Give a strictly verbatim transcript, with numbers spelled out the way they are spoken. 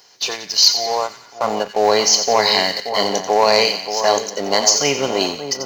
drew the swarm from the boy's forehead, and the boy felt immensely relieved.